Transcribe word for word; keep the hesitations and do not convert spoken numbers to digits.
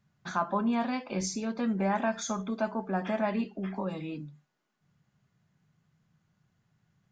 Japoniarrek ez zioten beharrak sortutako platerrari uko egin.